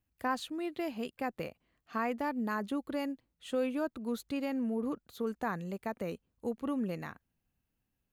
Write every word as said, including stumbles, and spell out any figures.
ᱠᱟᱥᱢᱤᱨ ᱨᱮ ᱦᱮᱡ ᱠᱟᱛᱮ ᱦᱟᱭᱫᱟᱨ ᱱᱟᱡᱩᱠ ᱨᱮᱱ ᱥᱳᱭᱭᱚᱫ ᱜᱩᱥᱴᱤ ᱨᱮᱱ ᱢᱩᱲᱩᱫ ᱥᱩᱞᱛᱟᱱ ᱞᱮᱠᱟᱛᱮᱭ ᱩᱯᱨᱩᱢ ᱞᱮᱱᱟ ᱾